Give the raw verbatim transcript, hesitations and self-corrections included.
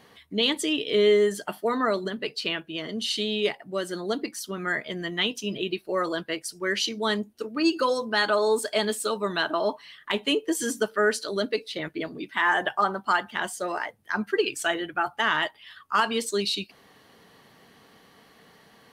Nancy is a former Olympic champion. She was an Olympic swimmer in the nineteen eighty-four Olympics, where she won three gold medals and a silver medal. I think this is the first Olympic champion we've had on the podcast, so I, I'm pretty excited about that. Obviously, she